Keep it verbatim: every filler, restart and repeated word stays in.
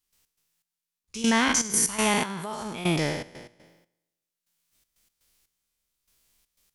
Die Martens feiern am Wochenende.